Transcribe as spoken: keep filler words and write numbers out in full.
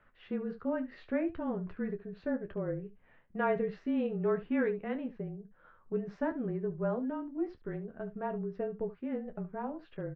She was going straight on through the conservatory, neither seeing nor hearing anything, when suddenly the well known whispering of Mademoiselle Bourienne aroused her.